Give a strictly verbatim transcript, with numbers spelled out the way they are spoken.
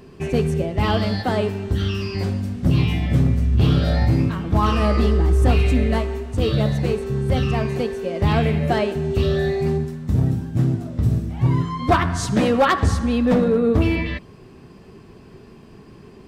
Takes get out and fight. I wanna be myself tonight. Take up space, step down stakes, get out and fight. Watch me, watch me move.